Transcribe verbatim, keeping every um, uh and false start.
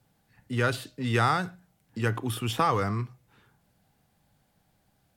Ja, ja jak usłyszałem,